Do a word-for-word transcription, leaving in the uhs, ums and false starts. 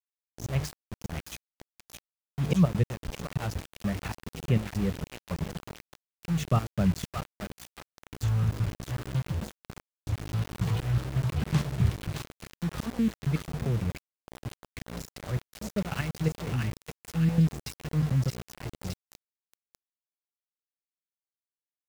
Next, immer wird der Podcast generiert und viel Spaß beim Zuhören. Willkommen zu Wikipedia. Euch bessere Einblicke in die Themen unserer Zeit.